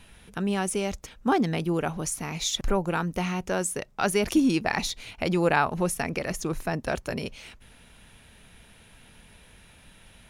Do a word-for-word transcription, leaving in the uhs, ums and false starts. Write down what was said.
ami azért majdnem egy óra hosszás program, tehát az azért kihívás egy óra hosszán keresztül fenntartani.